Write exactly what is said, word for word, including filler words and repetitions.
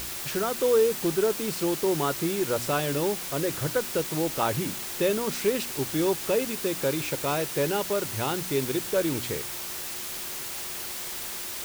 નિષ્ણાતોએ કુદરતી સ્રોતોમાંથી રસાયણો અને ઘટક તત્વો કાઢી તેનો શ્રેષ્ઠ ઉપયોગ કઈ રીતે કરી શકાય તેના પર ધ્યાન કેન્દ્રિત કર્યું છે.